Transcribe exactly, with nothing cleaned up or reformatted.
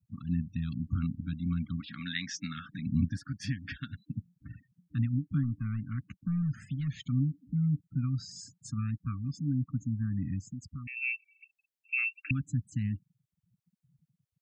eine der Opern, über die man, glaube ich, am längsten nachdenken und diskutieren kann. Eine Oper in drei Akten, vier Stunden plus zwei Pausen, inklusive eine Essenspause. Kurz erzählt,